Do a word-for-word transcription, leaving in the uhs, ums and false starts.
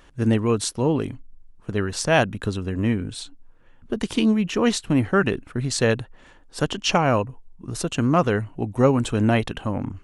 Then they rode slowly, for they were sad because of their news. But the king rejoiced when he heard it, for he said, "Such a child with such a mother will grow into a knight at home."